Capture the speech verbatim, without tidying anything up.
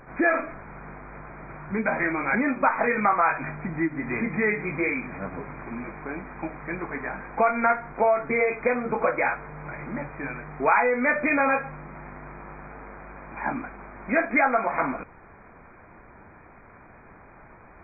cër min baxril mamaat min baxril mamaat ci géej gi dee ci géej gi dee kenn du ko jaar kon nag koo dee kenn du ko jaar waaye metti na nag waaye metti na nag Muhammad yëpp yàlla Muhammad